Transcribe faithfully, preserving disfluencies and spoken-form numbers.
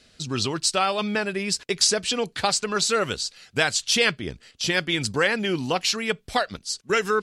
resort-style amenities, exceptional customer service. That's Champion. Champion's brand new luxury apartments. River